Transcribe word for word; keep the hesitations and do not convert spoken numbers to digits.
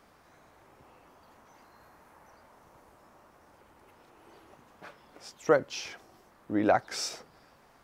Stretch, relax.